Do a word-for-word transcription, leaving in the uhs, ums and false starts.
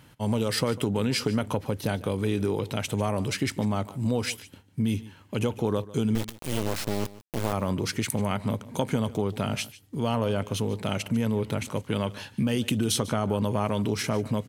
a magyar sajtóban is, hogy megkaphatják a védőoltást a várandós kismamák. Most mi a gyakorlat, ön mit javasol a várandós kismamáknak? Kapjanak oltást, vállalják az oltást, milyen oltást kapjanak, melyik időszakában a várandóságuknak,